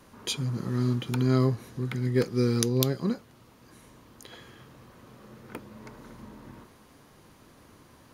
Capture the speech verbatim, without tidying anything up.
Turn it around, and now we're going to get the light on it.